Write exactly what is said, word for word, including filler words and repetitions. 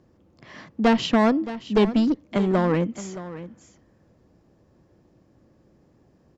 Dashawn, Debbie, and Lawrence.